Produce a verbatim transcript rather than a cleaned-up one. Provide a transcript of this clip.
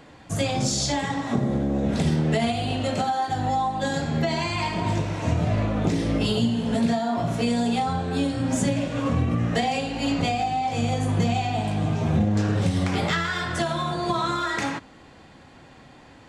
Baby, but I won't look back. Even though I feel your music, baby, that is there. And I don't wanna